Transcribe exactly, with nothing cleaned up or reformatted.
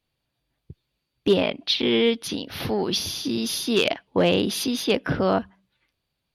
扁枝锦腹溪蟹为溪蟹科